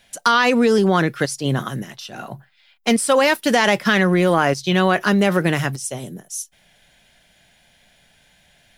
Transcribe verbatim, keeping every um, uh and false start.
I really wanted Christina on that show. And so after that, I kind of realized, you know what? I'm never going to have a say in this.